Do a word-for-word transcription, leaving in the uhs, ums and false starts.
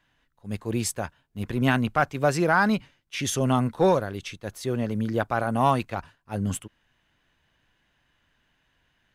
Come corista nei primi anni Patti Vasirani ci sono ancora le citazioni all'Emilia Paranoica, al non stu-